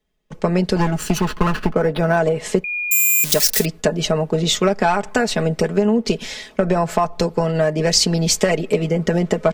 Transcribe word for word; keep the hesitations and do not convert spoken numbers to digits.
L'accorpamento dell'ufficio scolastico regionale effettivamente già scritta, diciamo così, sulla carta. Siamo intervenuti, lo abbiamo fatto con diversi ministeri, evidentemente